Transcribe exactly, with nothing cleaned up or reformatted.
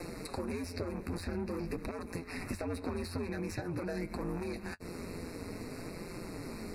con esto impulsando el deporte, estamos con esto dinamizando la economía.